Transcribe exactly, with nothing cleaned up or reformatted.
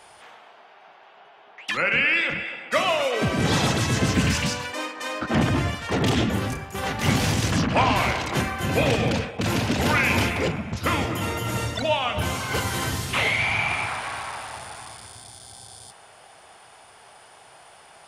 Ready, go! Five, four, three, two, one.